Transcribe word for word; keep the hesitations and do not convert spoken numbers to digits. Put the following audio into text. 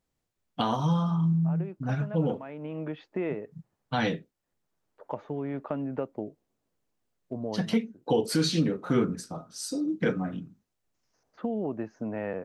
あ歩あ、なかせながらるほど。マイニングしてはい。とかそういう感じだと思じゃあいます。結構通信量食うんですか？そういうわけではない。そうですね。